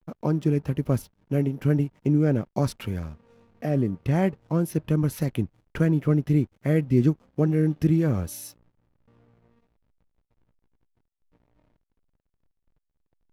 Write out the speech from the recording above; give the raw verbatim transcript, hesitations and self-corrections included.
on July thirty-first, nineteen twenty in Vienna, Austria. Allen died on September second, twenty twenty-three at the age of one hundred three years.